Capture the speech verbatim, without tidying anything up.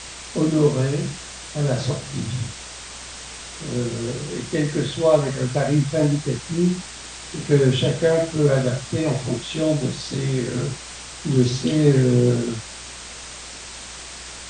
honoré à la sortie. Euh, et quel que soit avec un tarif indicatif que chacun peut adapter en fonction de ses, euh, de ses euh,